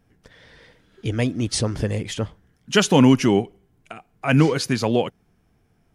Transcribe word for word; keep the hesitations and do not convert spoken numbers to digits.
He might need something extra. Just on Ojo, I noticed there's a lot of